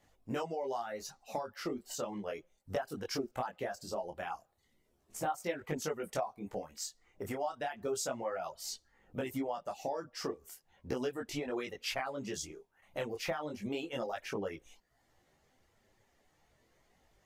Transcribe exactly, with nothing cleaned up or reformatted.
No more lies, hard truths only. That's what the Truth Podcast is all about. It's not standard conservative talking points. If you want that, go somewhere else. But if you want the hard truth delivered to you in a way that challenges you and will challenge me intellectually,